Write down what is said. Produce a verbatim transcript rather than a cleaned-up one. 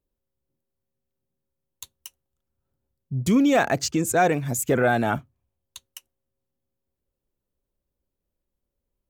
Duniya a cikin tsarin hasken rana.